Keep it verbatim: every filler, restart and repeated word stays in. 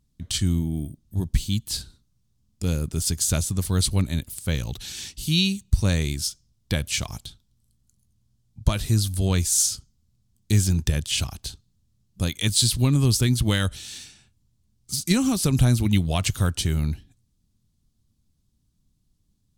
to repeat the the success of the first one, and it failed. He plays Deadshot, but his voice isn't Deadshot. Like, it's just one of those things where, you know how sometimes when you watch a cartoon,